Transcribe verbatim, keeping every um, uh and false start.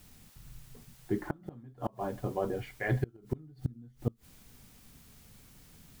Bekannter Mitarbeiter war der spätere Bundesminister